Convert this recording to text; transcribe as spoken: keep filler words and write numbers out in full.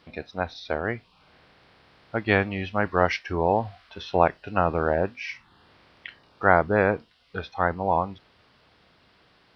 think it's necessary. Again, use my brush tool to select another edge. Grab it, this time along